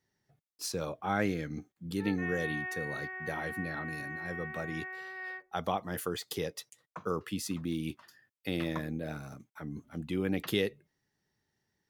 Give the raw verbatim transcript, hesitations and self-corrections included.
So I am getting ready to like dive down in. I have a buddy. I bought my first kit or P C B, and uh, I'm I'm doing a kit